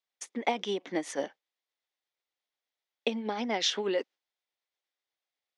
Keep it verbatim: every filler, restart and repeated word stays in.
Ergebnisse. In meiner Schule